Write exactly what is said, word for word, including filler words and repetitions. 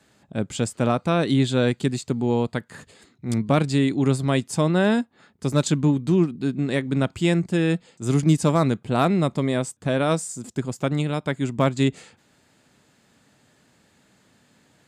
przez te lata i że kiedyś to było tak bardziej urozmaicone, to znaczy był du- jakby napięty, zróżnicowany plan, natomiast teraz w tych ostatnich latach już bardziej